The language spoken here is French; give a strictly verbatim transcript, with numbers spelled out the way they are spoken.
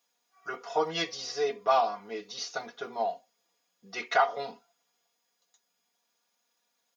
Le premier disait bas mais distinctement: — Des carons!